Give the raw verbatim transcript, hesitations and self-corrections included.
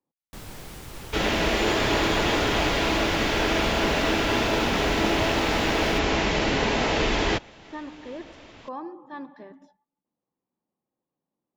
Taneqqiṭ, com taneqqiṭ.